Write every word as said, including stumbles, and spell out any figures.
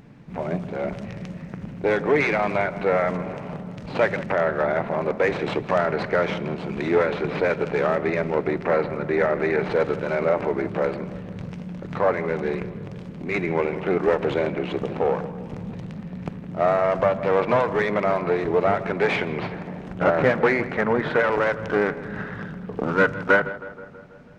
Point. Uh, they agreed on that um, second paragraph on the basis of prior discussions, and the U S has said that the R V M will be present, the D R V has said that the N L F will be present. Accordingly, the meeting will include representatives of the four. Uh, but there was no agreement on the without conditions. Uh, can we can we settle that uh, that that